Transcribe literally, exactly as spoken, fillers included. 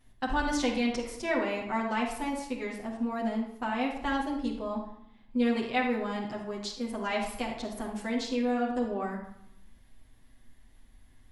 Upon this gigantic stairway are life-size figures of more than five thousand people, nearly everyone of which is a life sketch of some French hero of the war.